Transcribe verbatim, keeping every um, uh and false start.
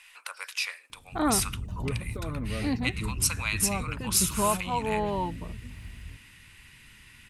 per cento con ah. questo tour operator, mm-hmm. e di conseguenza io le posso offrire